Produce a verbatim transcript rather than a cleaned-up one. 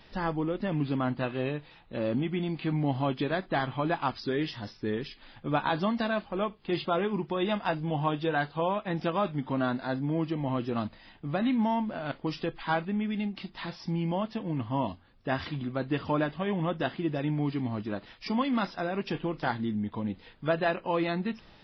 تحولات امروز منطقه میبینیم که مهاجرت در حال افزایش هستش و از آن طرف حالا کشورهای اروپایی هم از مهاجرت‌ها انتقاد میکنن، از موج مهاجران، ولی ما پشت پرده میبینیم که تصمیمات اونها دخیل و دخالت‌های اونها دخیل در این موج مهاجرت. شما این مسئله رو چطور تحلیل میکنید و در آینده